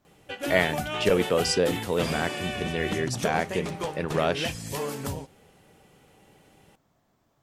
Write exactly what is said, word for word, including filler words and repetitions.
and Joey Bosa and Khalil Mack can pin their ears back and, and rush.